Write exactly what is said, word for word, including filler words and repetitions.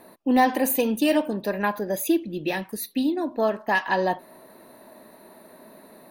Un altro sentiero contornato da siepi di biancospino porta alla